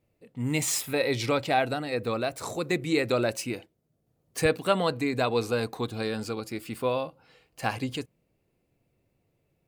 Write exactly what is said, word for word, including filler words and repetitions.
نصف اجرا کردن عدالت خود بی‌عدالتیه. طبق ماده دوازده کدهای انضباطی فیفا، تحریک